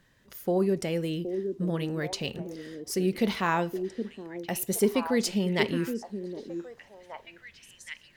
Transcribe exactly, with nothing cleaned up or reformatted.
for your daily morning routine. So you could have a specific routine that you